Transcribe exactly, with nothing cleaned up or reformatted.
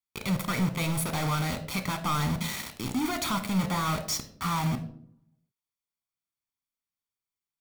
important things that I want to pick up on. You were talking about um,